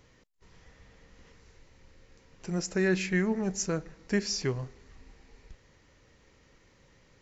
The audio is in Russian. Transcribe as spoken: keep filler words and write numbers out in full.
ты настоящая умница, ты все